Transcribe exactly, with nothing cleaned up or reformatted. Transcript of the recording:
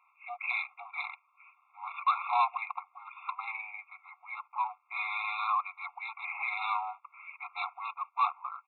we're the butler.